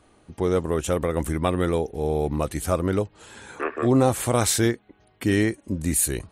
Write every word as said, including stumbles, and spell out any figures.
puede aprovechar para confirmármelo o matizármelo, uh-huh. una frase que dice: